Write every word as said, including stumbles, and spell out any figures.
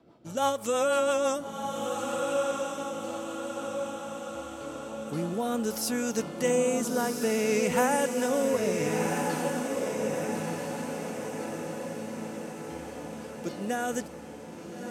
Lover, we wandered through the days like they had no end. But now that